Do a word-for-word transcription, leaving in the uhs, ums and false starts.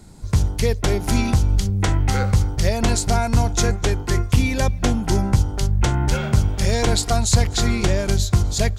Que te vi en esta noche de tequila, boom boom. Eres tan sexy, eres sexy.